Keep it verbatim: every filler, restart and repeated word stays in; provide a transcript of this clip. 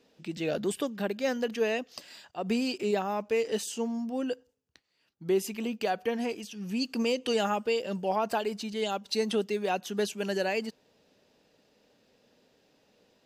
कीजिएगा। दोस्तों घर के अंदर जो है अभी यहाँ पे सुम्बुल बेसिकली कैप्टन है इस वीक में, तो यहाँ पे बहुत सारी चीजें यहाँ पे चेंज होती हुई आज सुबह सुबह नजर आई।